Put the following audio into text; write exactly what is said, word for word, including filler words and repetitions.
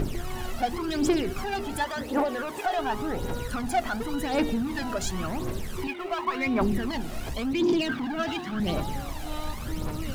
대통령실 수해 기자단 일원으로 촬영한 후 전체 방송사에 공유된 것이며 이소가 관련 영상은 엠비씨에 보도하기 전에